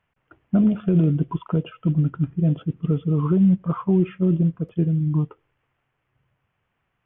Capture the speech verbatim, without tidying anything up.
Нам не следует допускать, чтобы на Конференции по разоружению прошел еще один потерянный год.